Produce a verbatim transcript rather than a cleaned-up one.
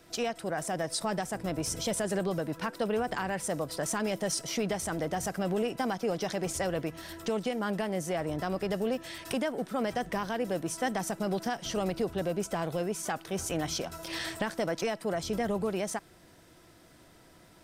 ჭიათურა, სადაც სხვა დასაქმების შესაძლებლობები ფაქტობრივად არ არსებობს და სამი ათას შვიდასამდე დასაქმებული და მათი ოჯახების წევრები ჯორჯიან მანგანეზე არიან დამოკიდებული, კიდევ უფრო მეტად გაღარიბების და დასაქმებულთა შრომითი უფლებების დარღვევის საფრთხის წინაშეა. რა ხდება ჭიათურაში და როგორია